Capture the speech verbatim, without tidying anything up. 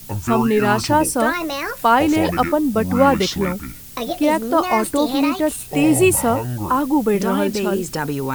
हम निराशा सँ पाइ लेल अपन बटुआ देखलहुँ, किएक तऽ ऑटोमीटर तेजी सँ आगू बढ़ि रहल छल।